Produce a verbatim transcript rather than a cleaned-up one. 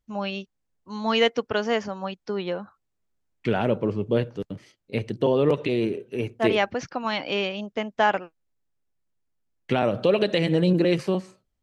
muy, muy de tu proceso, muy tuyo. Claro, por supuesto. Este, todo lo que, este, Estaría pues como eh, intentarlo. claro, todo lo que te genere ingresos